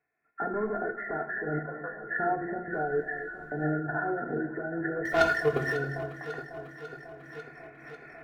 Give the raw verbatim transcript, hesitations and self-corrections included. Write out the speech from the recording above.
Another attraction is Charlton Road, an inherently dangerous activity.